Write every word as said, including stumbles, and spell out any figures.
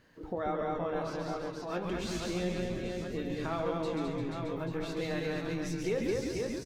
pour out upon us understanding and how to understand these gifts